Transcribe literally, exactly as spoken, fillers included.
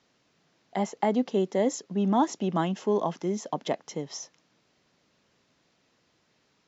as educators we must be mindful of these objectives